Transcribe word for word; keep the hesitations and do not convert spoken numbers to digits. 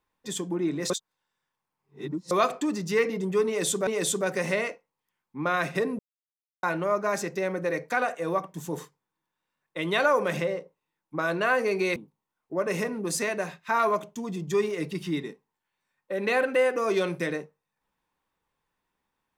so ɓuri les waktuji jeeɗiɗi joni e subaka e subaka he ma hendu nogas e temedere kala e waktu fof e nyalawma he ma nange nge waɗa hendu seeɗa ha waktuji joyi e kikiɗe e nder nde ɗo yontere